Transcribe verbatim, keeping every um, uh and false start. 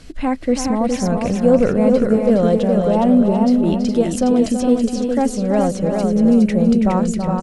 Packed her small trunk as Gilbert ran to the village on glad and winged feet to get someone to take his depressing relative to the noon train to Boston.